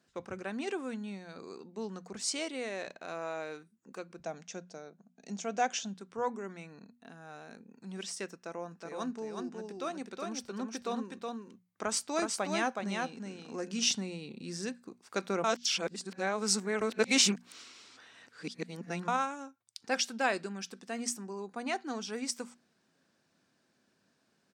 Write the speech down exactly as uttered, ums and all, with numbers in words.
по программированию, был на Курсере, э, как бы там что-то Introduction to Programming э, университета Торонто. И он был, и он был на питоне, потому что, ну, питон, питон простой, простой понятный, понятный, логичный язык, в котором... Так что да, я думаю, что питонистам было бы понятно, у джавистов